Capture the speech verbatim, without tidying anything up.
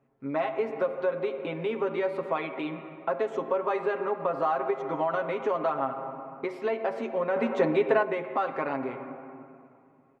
ਮੈਂ ਇਸ ਦਫ਼ਤਰ ਦੀ ਇੰਨੀ ਵਧੀਆ ਸਫਾਈ ਟੀਮ ਅਤੇ ਸੁਪਰਵਾਈਜ਼ਰ ਨੂੰ ਬਾਜ਼ਾਰ ਵਿੱਚ ਗਵਾਉਣਾ ਨਹੀਂ ਚਾਹੁੰਦਾ ਹਾਂ, ਇਸ ਲਈ ਅਸੀਂ ਉਹਨਾਂ ਦੀ ਚੰਗੀ ਤਰ੍ਹਾਂ ਦੇਖਭਾਲ ਕਰਾਂਗੇ।